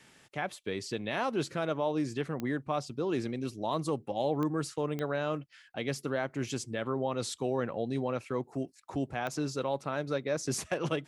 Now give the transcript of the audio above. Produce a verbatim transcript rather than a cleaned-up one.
cap space. And now there's kind of all these different weird possibilities. I mean, there's Lonzo Ball rumors floating around. I guess the Raptors just never want to score and only want to throw cool, cool passes at all times, I guess. Is that like